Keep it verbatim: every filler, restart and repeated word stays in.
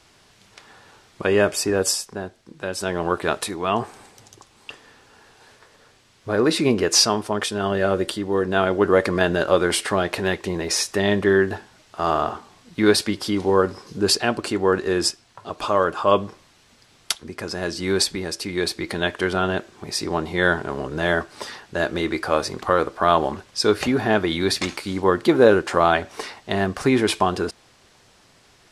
But yep, see, that's that that's not going to work out too well. But at least you can get some functionality out of the keyboard. Now, I would recommend that others try connecting a standard uh, U S B keyboard. This Apple keyboard is a powered hub because it has U S B, has two U S B connectors on it. We see one here and one there. That may be causing part of the problem. So if you have a U S B keyboard, give that a try, and please respond to this.